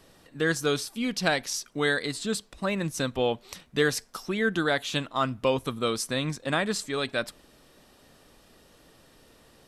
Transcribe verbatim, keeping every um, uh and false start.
there's those few texts where it's just plain and simple. There's clear direction on both of those things, and I just feel like that's